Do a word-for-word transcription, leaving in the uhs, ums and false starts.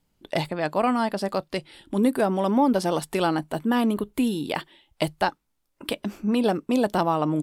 ehkä vielä korona-aika sekoitti, mutta nykyään mulla on monta sellaista tilannetta, että mä en niinku tiedä, että ke, millä, millä tavalla mun